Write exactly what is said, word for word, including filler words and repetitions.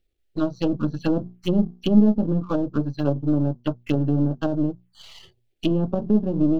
No sé, el procesador tien tiende a ser mejor el procesador de una laptop que el de una tablet. Y aparte el rendimiento